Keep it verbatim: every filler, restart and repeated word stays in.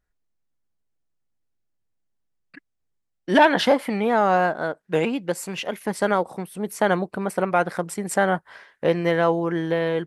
لا انا شايف ان هي آه، بعيد، بس مش الف سنة او خمسمائة سنة، ممكن مثلا بعد خمسين سنة. ان لو ال-